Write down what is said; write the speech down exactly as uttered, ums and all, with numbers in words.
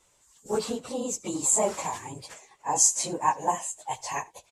Would he please be so kind as to at last attack